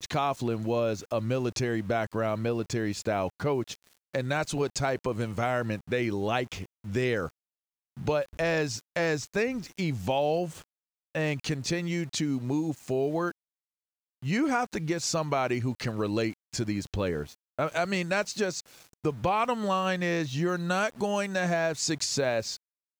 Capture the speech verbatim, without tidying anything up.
Coughlin was a military background, military style coach, and that's what type of environment they like there. But as as things evolve and continue to move forward, you have to get somebody who can relate to these players. I, I mean, that's just the bottom line is you're not going to have success